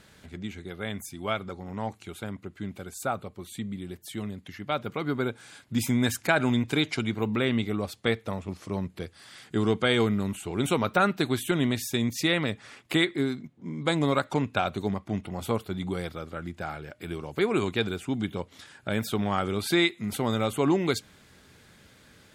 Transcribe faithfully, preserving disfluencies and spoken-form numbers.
che dice che Renzi guarda con un occhio sempre più interessato a possibili elezioni anticipate proprio per disinnescare un intreccio di problemi che lo aspettano sul fronte europeo e non solo. Insomma, tante questioni messe insieme che eh, vengono raccontate come appunto una sorta di guerra tra l'Italia e l'Europa. Io volevo chiedere subito a Enzo Moavero se, insomma, nella sua lunga esperienza